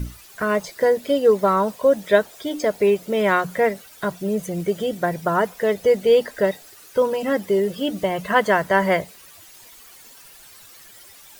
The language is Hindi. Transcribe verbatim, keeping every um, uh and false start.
आजकल के युवाओं को ड्रग की चपेट में आकर अपनी जिंदगी बर्बाद करते देखकर तो मेरा दिल ही बैठा जाता है।